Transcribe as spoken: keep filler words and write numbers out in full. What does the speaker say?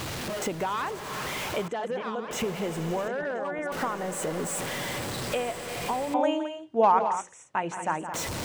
to God. It doesn't look to his word or his promises. It only walks by sight.